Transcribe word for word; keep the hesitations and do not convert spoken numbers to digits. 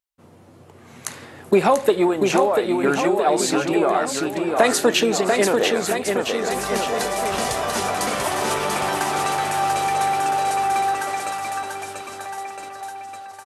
We hope that you enjoy that you your new L C D R. Thanks for choosing Thanks for choosing Innovative.